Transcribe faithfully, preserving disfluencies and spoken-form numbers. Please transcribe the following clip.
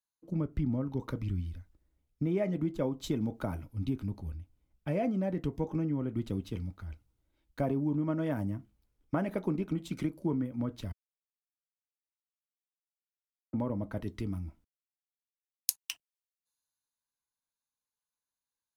kuma pi molgo kabiro ira. Ne yanya dweche auchiel mokalo, ondiek nokone. Ayanyi nade to pok nonyuole dweche auchiel mokalo. Kare wuonwa mano yanya, mane kaka ondiek nochikre kuome mocha. Moro makate timang'o.